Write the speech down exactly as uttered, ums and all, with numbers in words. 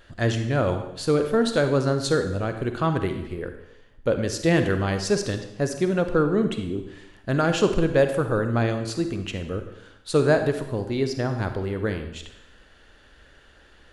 as you know, so at first I was uncertain that I could accommodate you here. But Miss Dander, my assistant, has given up her room to you, and I shall put a bed for her in my own sleeping chamber, so that difficulty is now happily arranged.